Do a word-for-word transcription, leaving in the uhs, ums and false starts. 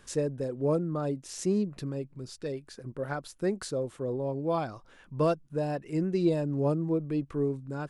said that one might seem to make mistakes and perhaps think so for a long while, but that in the end one would be proved not